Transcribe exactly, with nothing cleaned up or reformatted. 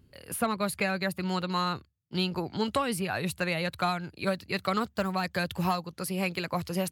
sama koskee oikeasti muutamaa niin kuin mun toisia ystäviä, jotka on, jotka on ottanut vaikka jotkut haukut tosi henkilökohtaisesti